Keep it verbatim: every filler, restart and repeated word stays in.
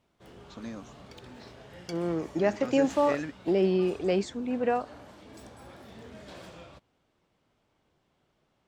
sonidos. Mm, yo hace Entonces, tiempo él... leí, leí su libro